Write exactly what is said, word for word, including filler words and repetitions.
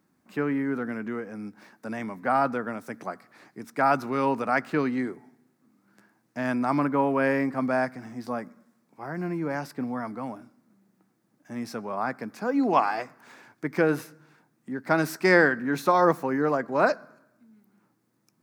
kill you. They're going to do it in the name of God. They're going to think like, it's God's will that I kill you. And I'm going to go away and come back. And he's like, why are none of you asking where I'm going? And he said, well, I can tell you why. Because you're kind of scared. You're sorrowful. You're like, what?